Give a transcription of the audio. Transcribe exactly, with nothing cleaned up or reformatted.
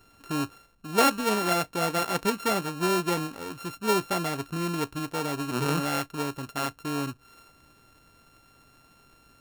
who love the interact with. Our, our Patreon is a really good, it's just really fun to have a community of people that we can mm-hmm. interact with and talk to, and